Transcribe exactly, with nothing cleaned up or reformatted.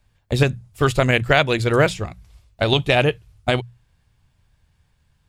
I said, first time I had crab legs at a restaurant. I looked at it. I